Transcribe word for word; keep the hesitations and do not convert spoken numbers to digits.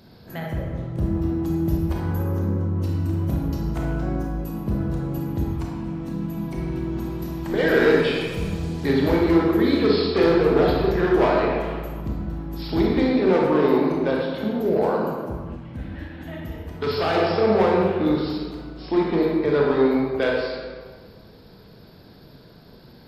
method. Marriage is when you agree to spend the rest of your life sleeping in a room that's too warm beside someone who's sleeping in a room that's